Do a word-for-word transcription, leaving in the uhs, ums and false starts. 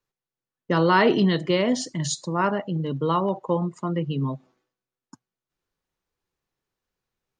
Hja lei yn it gers en stoarde yn de blauwe kom fan de himel.